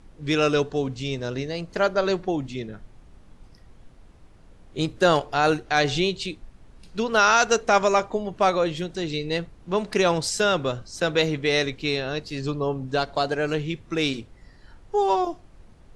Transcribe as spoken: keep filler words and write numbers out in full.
Vila Leopoldina, ali na entrada da Leopoldina. Então, a, a gente, do nada, tava lá como pagode junto a gente, né? Vamos criar um samba, samba R B L, que antes o nome da quadra era Replay. Pô,